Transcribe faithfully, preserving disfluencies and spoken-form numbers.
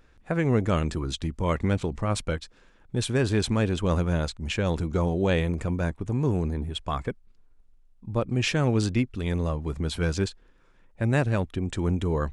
Having regard to his departmental prospects, Miss Vezius might as well have asked Michel to go away and come back with a moon in his pocket. But Michel was deeply in love with Miss Vezius, and that helped him to endure.